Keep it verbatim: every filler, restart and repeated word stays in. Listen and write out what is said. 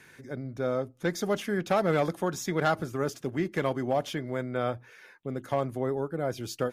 And uh, thanks so much for your time. I mean, I look forward to see what happens the rest of the week, and I'll be watching when uh, when the convoy organizers start